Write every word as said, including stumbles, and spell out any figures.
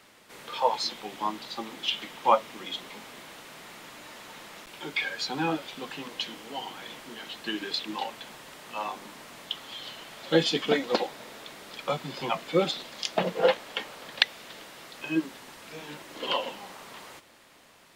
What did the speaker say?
passable one to something that should be quite reasonable. Okay, so now let's look into why we have to do this mod. Um, basically, we'll open the thing up first, and there are